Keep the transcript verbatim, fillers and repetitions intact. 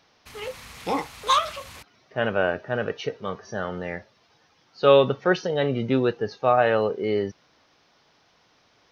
Yeah. Kind of a kind of a chipmunk sound there. So the first thing I need to do with this file is